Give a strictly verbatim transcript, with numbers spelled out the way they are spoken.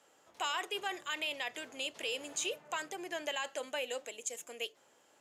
పార్థివన్ అనే నటుడిని ప్రేమించి పంతొమ్మిది వందల తొంభైలో పెళ్లి చేసుకుంది.